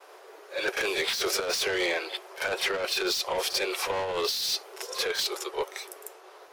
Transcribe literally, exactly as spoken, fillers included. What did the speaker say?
an appendix of that story, and Pateretus often follows the text of the book.